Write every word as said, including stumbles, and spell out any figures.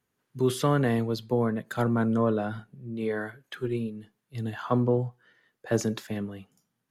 Busoni was born at Carmagnola, near Turin, in a humble peasant family.